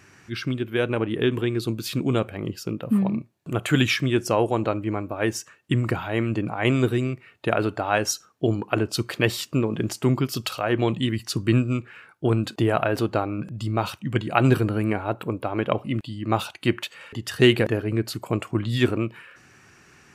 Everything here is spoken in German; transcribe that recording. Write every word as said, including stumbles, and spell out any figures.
geschmiedet werden, aber die Elbenringe so ein bisschen unabhängig sind davon. Mhm. Natürlich schmiedet Sauron dann, wie man weiß, im Geheimen den einen Ring, der also da ist, um alle zu knechten und ins Dunkel zu treiben und ewig zu binden und der also dann die Macht über die anderen Ringe hat und damit auch ihm die Macht gibt, die Träger der Ringe zu kontrollieren.